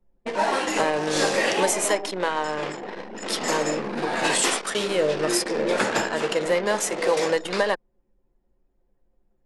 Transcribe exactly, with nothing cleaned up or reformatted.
Euh, moi, c'est ça qui m'a qui m'a beaucoup surpris euh, lorsque, avec Alzheimer, c'est qu'on a du mal à